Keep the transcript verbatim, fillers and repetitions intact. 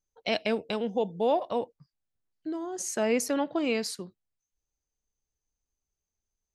É é um é um robô ou nossa, esse eu não conheço.